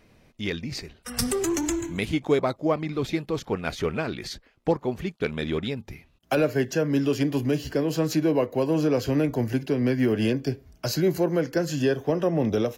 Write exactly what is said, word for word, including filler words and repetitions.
Y el diésel. México evacúa mil doscientos connacionales por conflicto en Medio Oriente. A la fecha, mil doscientos mexicanos han sido evacuados de la zona en conflicto en Medio Oriente. Así lo informa el canciller Juan Ramón de la